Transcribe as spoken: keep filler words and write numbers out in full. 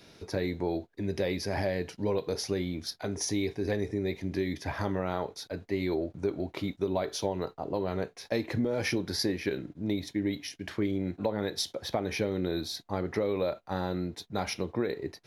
the table in the days ahead, roll up their sleeves and see if there's anything they can do to hammer out a deal that will keep the lights on at Longanet. A commercial decision needs to be reached between Longanet's Spanish owners, Iberdrola, and National Grid